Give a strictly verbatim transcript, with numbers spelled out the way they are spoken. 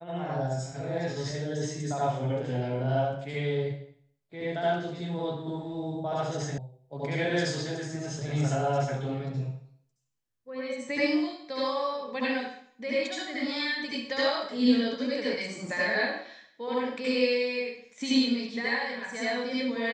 a las redes sociales sí está fuerte, la verdad. ¿Qué, qué tanto tiempo tú pasas en, o qué redes sociales tienes así instaladas actualmente? Pues tengo todo, bueno, de hecho tenía TikTok y lo tuve que desinstalar porque sí, me quitaba demasiado tiempo.